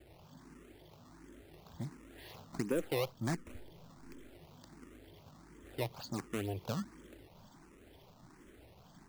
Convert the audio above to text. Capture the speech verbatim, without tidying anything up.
Okay. So therefore, next flexion of momentum